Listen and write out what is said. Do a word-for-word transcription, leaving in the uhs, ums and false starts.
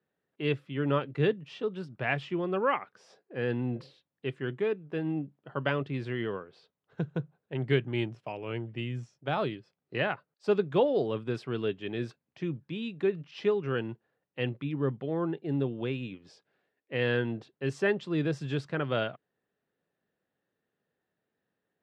If you're not good, she'll just bash you on the rocks. And if you're good, then her bounties are yours. And good means following these values. Yeah. So the goal of this religion is to be good children and be reborn in the waves. And essentially, this is just kind of a